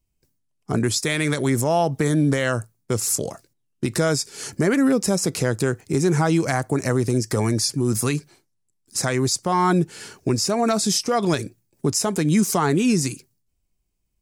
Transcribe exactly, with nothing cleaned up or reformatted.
Understanding that we've all been there before. Because maybe the real test of character isn't how you act when everything's going smoothly. It's how you respond when someone else is struggling with something you find easy.